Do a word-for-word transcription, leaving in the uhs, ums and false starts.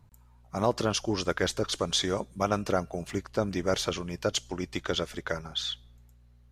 En el transcurs d'aquesta expansió van entrar en conflicte amb diverses unitats polítiques africanes.